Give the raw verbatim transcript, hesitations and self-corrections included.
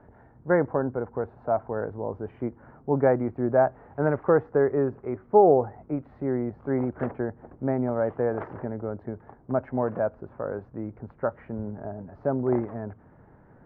Very important, but of course the software as well as this sheet will guide you through that. And then of course there is a full H series three D printer manual right there. This is going to go into much more depth as far as the construction and assembly and